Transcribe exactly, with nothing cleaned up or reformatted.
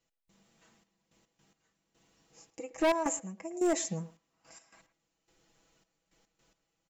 Прекрасно, конечно.